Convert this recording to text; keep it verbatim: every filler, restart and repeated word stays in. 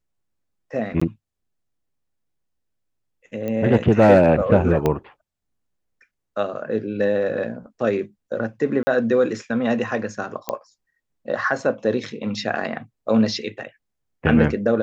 تاني. مم. حاجة آه، كده تحب أقول سهلة لك؟ برضو. آه ال- طيب رتب لي بقى الدول الإسلامية، دي حاجة سهلة خالص. آه، حسب تاريخ إنشائها يعني أو نشأتها يعني. عندك تمام. الدولة